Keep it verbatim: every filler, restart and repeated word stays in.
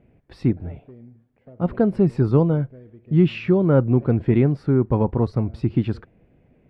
в Сидней. А в конце сезона еще на одну конференцию по вопросам психического